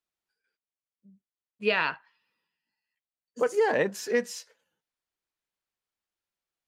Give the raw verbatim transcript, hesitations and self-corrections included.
Yeah. But yeah, it's it's